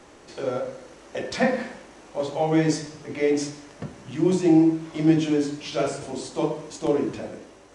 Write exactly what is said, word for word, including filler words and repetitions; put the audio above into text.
uh, attack was always against using images just for sto storytelling.